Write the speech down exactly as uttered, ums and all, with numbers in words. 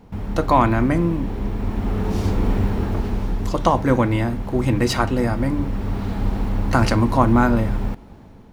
แต่ก่อนนะแม่งเขาตอบเร็วกว่านี้กูเห็นได้ชัดเลยอะแม่งต่างจากเมื่อก่อนมากเลยอะ